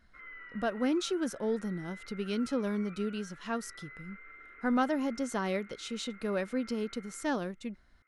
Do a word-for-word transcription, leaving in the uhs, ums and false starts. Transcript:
But when she was old enough to begin to learn the duties of housekeeping, her mother had desired that she should go every day to the cellar to